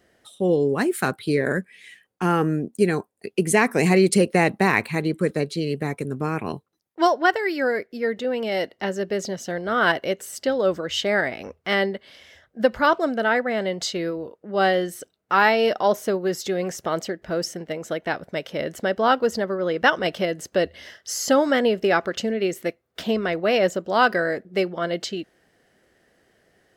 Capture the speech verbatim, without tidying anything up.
whole life up here. Um, you know, exactly. How do you take that back? How do you put that genie back in the bottle? Well, whether you're you're doing it as a business or not, it's still oversharing. And the problem that I ran into was I also was doing sponsored posts and things like that with my kids. My blog was never really about my kids, but so many of the opportunities that came my way as a blogger, they wanted to